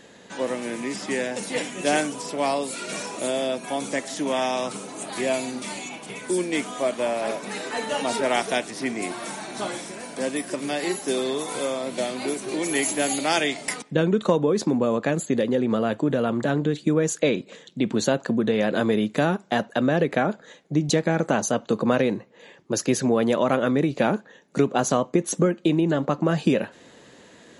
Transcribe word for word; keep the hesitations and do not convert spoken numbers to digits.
Orang Indonesia dan soal uh, kontekstual yang unik pada masyarakat di sini. Jadi karena itu uh, dangdut unik dan menarik. Dangdut Cowboys membawakan setidaknya lima lagu dalam Dangdut U S A di Pusat Kebudayaan Amerika at America di Jakarta Sabtu kemarin. Meski semuanya orang Amerika, grup asal Pittsburgh ini nampak mahir.